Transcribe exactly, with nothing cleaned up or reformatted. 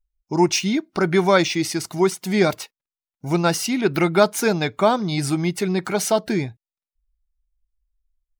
Ручьи, пробивающиеся сквозь твердь, выносили драгоценные камни изумительной красоты.